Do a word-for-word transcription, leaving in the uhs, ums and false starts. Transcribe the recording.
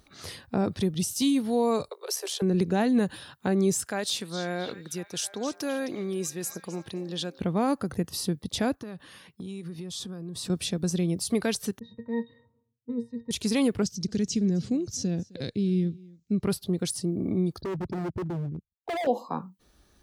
приобрести его совершенно легально, а не скачивая где-то что-то, неизвестно кому принадлежат права, как-то это все печатая и вывешивая на всеобщее обозрение. То есть, мне кажется, это такая, ну, с их точки зрения, просто декоративная функция, и ну, просто, мне кажется, никто об этом не подумал. Плохо.